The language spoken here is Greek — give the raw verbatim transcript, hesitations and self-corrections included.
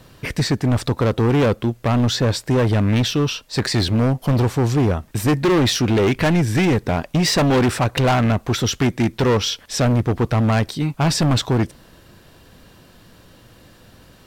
Χτίσε την αυτοκρατορία του πάνω σε αστεία για μίσος, σεξισμό, χονδροφοβία. Δεν τρώει, σου λέει, κάνει δίαιτα. Ίσα μωρή φακλάνα που στο σπίτι τρως σαν υποποταμάκι. Άσε μας κορίτσι.